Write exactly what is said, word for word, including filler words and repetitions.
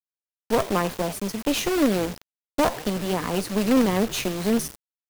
What life lessons have they shown you? What P D Is will you now choose instead?